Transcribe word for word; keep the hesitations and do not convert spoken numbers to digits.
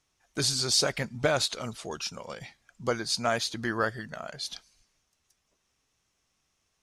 This is the second best, unfortunately, but it's nice to be recognized.